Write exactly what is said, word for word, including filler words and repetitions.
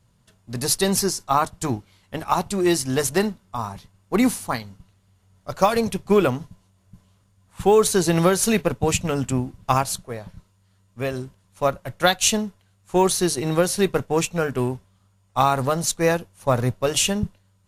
The distance is r two and r two is less than r. What do you find? According to Coulomb, force is inversely proportional to r square. Well, for attraction, force is inversely proportional to r one square. For repulsion,